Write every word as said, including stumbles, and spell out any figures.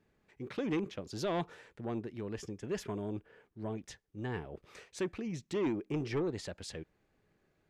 including, chances are, the one that you're listening to this one on right now. So please do enjoy this episode.